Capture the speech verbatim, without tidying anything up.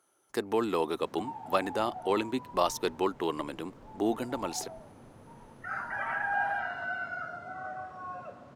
basketball ലോകകപ്പും വനിതാ Olympic basketball ടൂർണമെന്റും ഭൂഖണ്ഡ മത്സരം